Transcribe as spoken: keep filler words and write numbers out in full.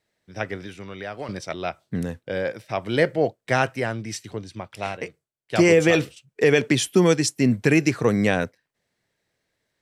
δεν θα κερδίζουν όλοι οι αγώνες, αλλά ναι. ε, θα βλέπω κάτι αντίστοιχο της McLaren. Ε, και, και ευελ, ευελπιστούμε ότι στην τρίτη χρονιά